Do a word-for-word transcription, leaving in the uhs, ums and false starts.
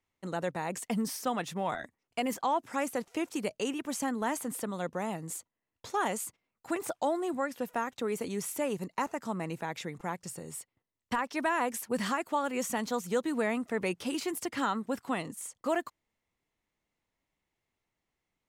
leather bags, and so much more. And is all priced at fifty to eighty percent less than similar brands. Plus, Quince only works with factories that use safe and ethical manufacturing practices. Pack your bags with high-quality essentials you'll be wearing for vacations to come with Quince. Go to